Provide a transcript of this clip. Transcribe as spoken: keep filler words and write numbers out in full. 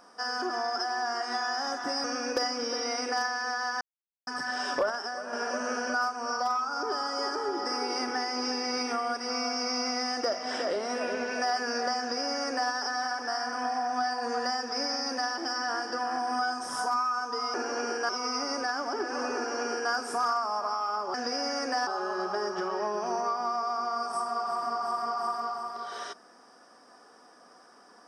آيات بينات وأن الله يهدي من يريد إن الذين آمنوا والذين هادوا والصابئين والنصارى والذين المجوس